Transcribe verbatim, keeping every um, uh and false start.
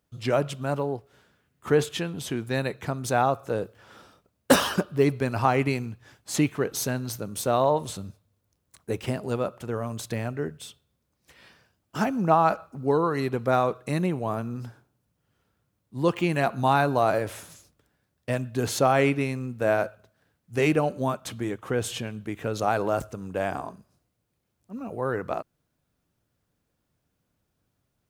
judgmental Christians who then it comes out that they've been hiding secret sins themselves and they can't live up to their own standards. I'm not worried about anyone looking at my life and deciding that they don't want to be a Christian because I let them down. I'm not worried about it.